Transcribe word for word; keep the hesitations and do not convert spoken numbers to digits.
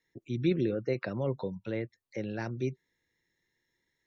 i biblioteca molt complet en l'àmbit